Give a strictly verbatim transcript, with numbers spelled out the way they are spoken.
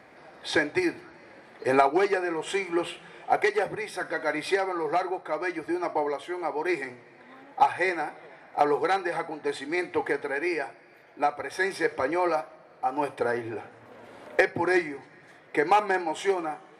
sentir en la huella de los siglos aquellas brisas que acariciaban los largos cabellos de una población aborigen ajena a los grandes acontecimientos que traería la presencia española a nuestra isla. Es por ello que más me emociona